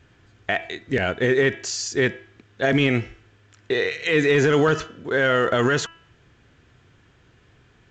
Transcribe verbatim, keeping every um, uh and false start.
Yeah, it, it's it. I mean, is is it a worth uh, a risk?